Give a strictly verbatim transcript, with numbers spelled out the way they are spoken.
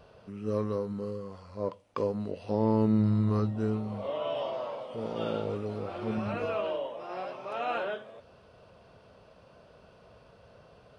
ظلم حق محمد وآل محمد.